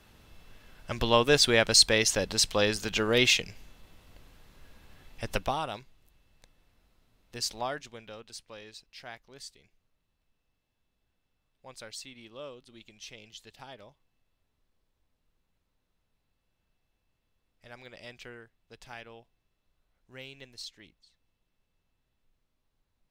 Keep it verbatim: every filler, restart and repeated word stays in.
And below this we have a space that displays the duration. At the bottom, this large window displays track listing. Once our C D loads, we can change the title. And I'm going to enter the title, Rain in the Streets.